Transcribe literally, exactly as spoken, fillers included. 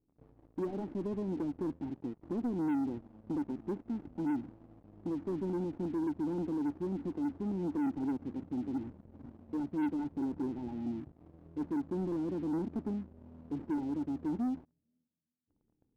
Y ahora se ve en cualquier parte, todo el mundo, deportistas o no. Después de un año sin publicidad en televisión se consume un treinta y ocho por ciento más. La gente hace lo que le da la gana. ¿Es el fin de la era del marketing? ¿Es la era de Twitter?